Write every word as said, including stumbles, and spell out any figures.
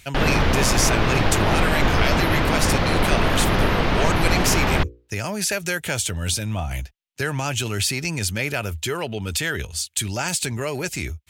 Assembly disassembly to honoring highly requested newcomers for their award-winning seating, they always have their customers in mind. Their modular seating is made out of durable materials to last and grow with you.